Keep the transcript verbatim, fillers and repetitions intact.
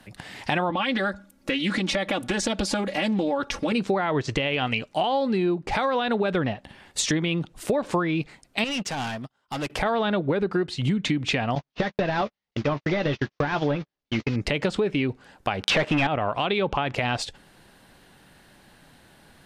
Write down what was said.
And a reminder that you can check out this episode and more twenty-four hours a day on the all-new Carolina Weather Net, streaming for free anytime on the Carolina Weather Group's YouTube channel. Check that out. And don't forget, as you're traveling, you can take us with you by checking out our audio podcast,